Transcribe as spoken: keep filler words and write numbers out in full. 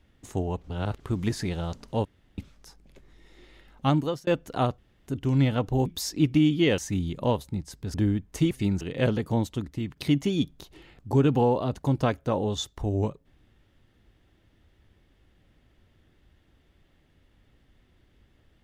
få ett publicerat avsnitt. Andra sätt att donera på idéer i avsnittsbeslut, tips eller konstruktiv kritik går det bra att kontakta oss på